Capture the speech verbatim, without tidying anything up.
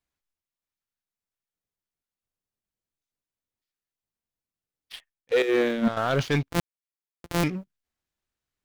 آه، عارف انت